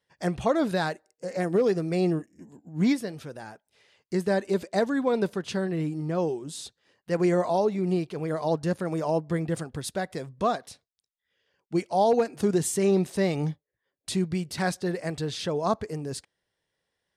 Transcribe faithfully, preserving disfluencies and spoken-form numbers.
And part of that, and really the main reason for that, is that if everyone in the fraternity knows that we are all unique and we are all different, we all bring different perspective, but we all went through the same thing to be tested and to show up in this,